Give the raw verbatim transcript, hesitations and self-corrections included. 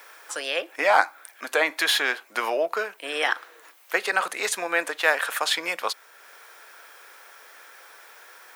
Atelier? Ja, meteen tussen de wolken. Ja. Weet je nog het eerste moment dat jij gefascineerd was?